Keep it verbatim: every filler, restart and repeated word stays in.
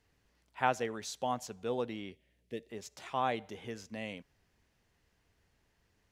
has a responsibility that is tied to his name.